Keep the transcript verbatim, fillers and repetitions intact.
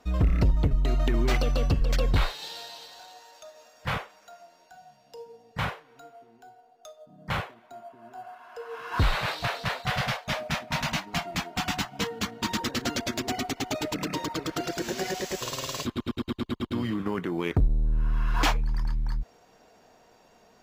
Do you know the way?